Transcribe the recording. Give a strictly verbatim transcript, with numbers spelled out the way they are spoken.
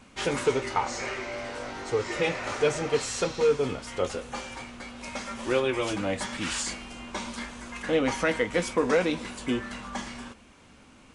to the top. So it can't, doesn't get simpler than this, does it? Really, really nice piece. Anyway, Frank, I guess we're ready to